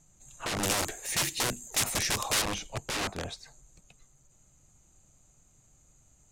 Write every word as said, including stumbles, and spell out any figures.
Hawwe jo de fyftjin tafersjochhâlders op paad west?